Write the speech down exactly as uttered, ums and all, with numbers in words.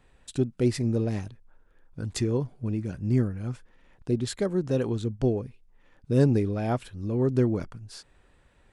stood facing the lad, until, when he got near enough, they discovered that it was a boy. Then they laughed and lowered their weapons.